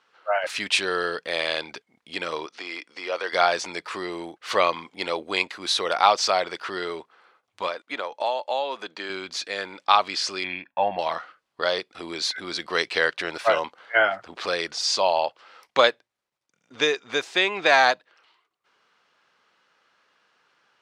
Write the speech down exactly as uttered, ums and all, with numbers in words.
right. Future and, you know, the the other guys in the crew from, you know, Wink, who's sort of outside of the crew, but, you know, all all of the dudes, and obviously Omar, right, who is who is a great character in the right. film, yeah. who played Saul. But the the thing that